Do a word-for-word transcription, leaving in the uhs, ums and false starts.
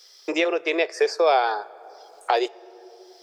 Un día uno tiene acceso a, a